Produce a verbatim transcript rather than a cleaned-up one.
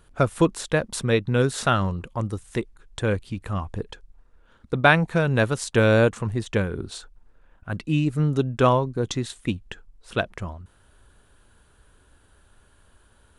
Her footsteps made no sound on the thick Turkey carpet. The banker never stirred from his doze, and even the dog at his feet slept on.